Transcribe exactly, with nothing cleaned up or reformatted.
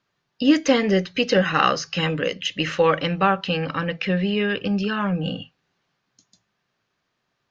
He attended Peterhouse, Cambridge before embarking on a career in the army.